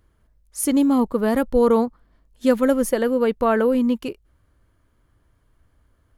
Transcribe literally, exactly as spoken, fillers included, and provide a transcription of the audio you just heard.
சினிமாவுக்கு வேற போறோம். எவ்வளவு செலவு வைப்பாளோ இன்னிக்கு.